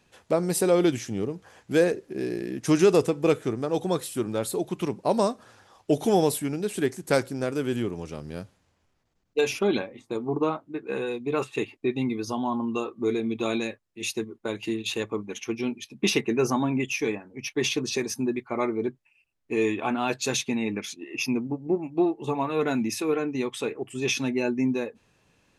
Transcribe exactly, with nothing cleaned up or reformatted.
Ben mesela öyle düşünüyorum ve e, çocuğa da tabii bırakıyorum. Ben okumak istiyorum derse okuturum ama okumaması yönünde sürekli telkinlerde veriyorum hocam ya. Ya şöyle işte burada e, biraz şey dediğin gibi zamanında böyle müdahale işte belki şey yapabilir. Çocuğun işte bir şekilde zaman geçiyor yani. Üç beş yıl içerisinde bir karar verip e, hani ağaç yaşken eğilir. Şimdi bu, bu, bu zaman öğrendiyse öğrendi. Yoksa otuz yaşına geldiğinde